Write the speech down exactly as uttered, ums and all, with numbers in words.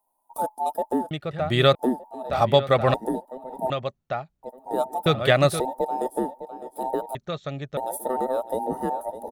ବୀର ଭାବପ୍ରବଣ ଗୁଣବତ୍ତା ଜ୍ଞାନ ଗୀତ ସଙ୍ଗୀତ